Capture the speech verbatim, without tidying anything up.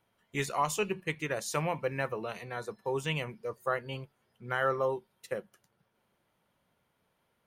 He is also depicted as somewhat benevolent and as opposing the frightening Nyarlathotep.